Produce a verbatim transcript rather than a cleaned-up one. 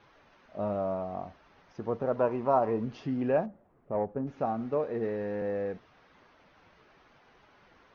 Eh, si potrebbe arrivare in Cile, stavo pensando, e